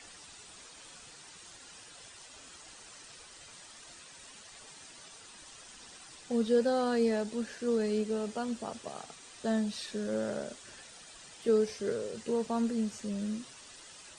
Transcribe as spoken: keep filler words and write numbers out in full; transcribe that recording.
我觉得也不失为一个办法吧，但是就是多方并行。